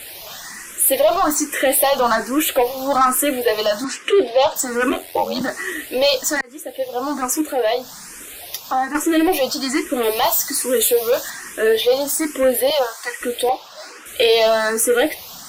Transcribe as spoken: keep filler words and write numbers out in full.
C'est vraiment aussi très sale dans la douche. Quand vous vous rincez, vous avez la douche toute verte, c'est vraiment horrible. Mais cela dit, ça fait vraiment bien son travail. Euh, personnellement, je l'ai utilisé pour un masque sur les cheveux. Euh, je l'ai laissé poser euh, quelques temps. Et euh, c'est vrai que